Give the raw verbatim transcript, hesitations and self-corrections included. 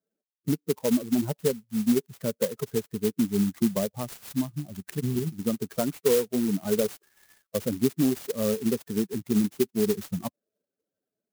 mitbekommen. Also man hat ja die Möglichkeit, bei Ecofest-Geräten so einen True-Bypass zu machen, also Klick, mhm. die gesamte Klangsteuerung und all das, was an Gizmos äh, in das Gerät implementiert wurde, ist dann ab.